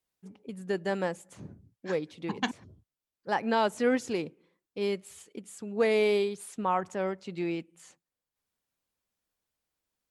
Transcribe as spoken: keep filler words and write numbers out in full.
it's the dumbest way to do it. Like, no, seriously, it's it's way smarter to do it